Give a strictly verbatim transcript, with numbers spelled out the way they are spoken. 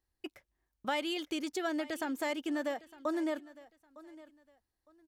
വരിയിൽ തിരിച്ചു വന്നിട്ട് സംസാരിക്കുന്നത് ഒന്ന് നിർ